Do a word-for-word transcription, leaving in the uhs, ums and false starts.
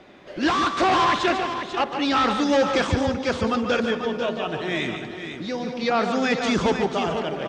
लाखों आशिक अपनी आरजुओं के खून के समंदर में मुंतजम हैं। ये उनकी आरजुएं चीखो पुकार कर रही हैं।